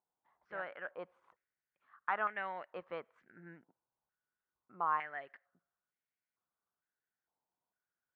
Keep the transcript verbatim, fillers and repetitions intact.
So Yeah. it, it's I don't know if it's m- my like